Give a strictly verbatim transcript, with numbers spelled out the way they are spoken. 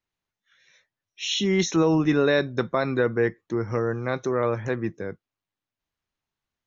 She slowly led the panda back to her natural habitat.